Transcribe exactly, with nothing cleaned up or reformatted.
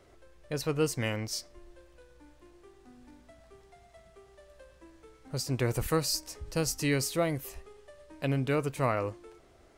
Guess what this means. Must endure the first test to your strength, and endure the trial.